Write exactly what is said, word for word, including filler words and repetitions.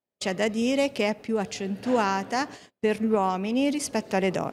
C'è da dire che è più accentuata per gli uomini rispetto alle donne.